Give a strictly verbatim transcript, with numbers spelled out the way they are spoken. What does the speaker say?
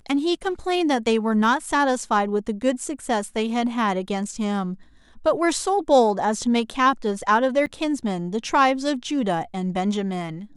and he complained that they were not satisfied with the good success they had had against him, but were so bold as to make captives out of their kinsmen the tribes of Judah and Benjamin.